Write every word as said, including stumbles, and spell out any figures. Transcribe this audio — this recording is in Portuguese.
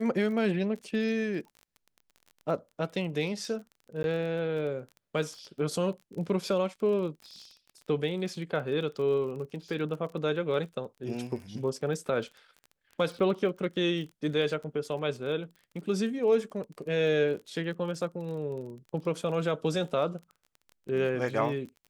Eu imagino que a, a tendência é. Mas eu sou um profissional, tipo, estou bem início de carreira, tô no quinto período da faculdade agora, então, e, tipo, Uhum. buscando estágio. Mas pelo que eu troquei ideia já com o pessoal mais velho, inclusive hoje com- é, cheguei a conversar com, com um profissional já aposentado, é, Legal. de